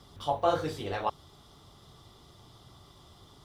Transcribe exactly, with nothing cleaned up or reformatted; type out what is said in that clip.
คอปเปอร์คือสีอะไรวะ